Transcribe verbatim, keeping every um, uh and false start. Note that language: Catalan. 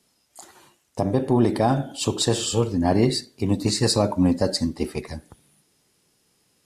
També publicà successos ordinaris i notícies de la comunitat científica.